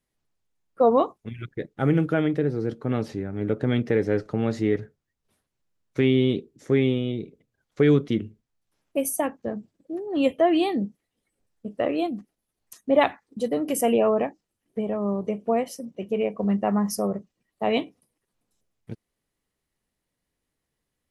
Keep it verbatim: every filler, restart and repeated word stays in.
¿Cómo? A mí, lo que- a mí nunca me interesó ser conocido, a mí lo que me interesa es como decir, fui, fui, fui útil. Exacto. Mm, y está bien, está bien. Mira, yo tengo que salir ahora, pero después te quería comentar más sobre. ¿Está bien?